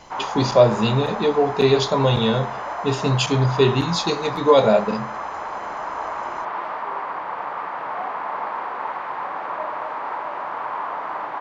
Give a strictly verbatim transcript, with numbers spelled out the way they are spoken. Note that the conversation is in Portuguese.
Fui sozinha e voltei esta manhã me sentindo feliz e revigorada.